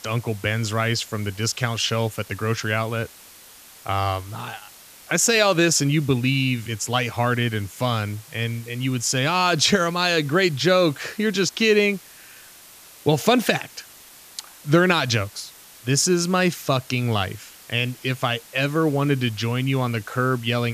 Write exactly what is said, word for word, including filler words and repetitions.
Uncle Ben's rice from the discount shelf at the grocery outlet. Um, I, I say all this and you believe it's lighthearted and fun, and, and you would say, ah, Jeremiah, great joke. You're just kidding. Well, fun fact, they're not jokes. This is my fucking life. And if I ever wanted to join you on the curb yelling